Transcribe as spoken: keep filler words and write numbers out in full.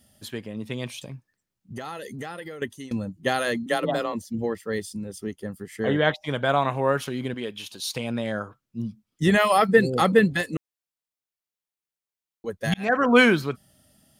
this weekend? Anything interesting? Got it. Got to go to Keeneland. Got to got to yeah. bet on some horse racing this weekend for sure. Are you actually going to bet on a horse, or are you going to be a, just a stand there? You know, I've been I've been betting with that. You never lose with